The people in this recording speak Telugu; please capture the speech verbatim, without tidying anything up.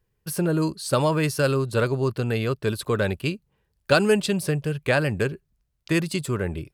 ప్రదర్శనలు, సమావేశాలు జరగబోతున్నాయో తెలుసుకోడానికి కన్వెన్షన్ సెంటర్ క్యాలెండర్ తెరచి చూడండి.